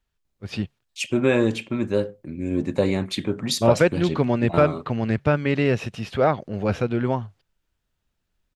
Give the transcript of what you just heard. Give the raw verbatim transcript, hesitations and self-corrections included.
aussi. Tu peux me, tu peux me, dé- me détailler un petit peu plus Bah, en parce fait, que là, nous, j'ai comme on n'est pas, pas. comme on n'est pas mêlé à cette histoire, on voit ça de loin.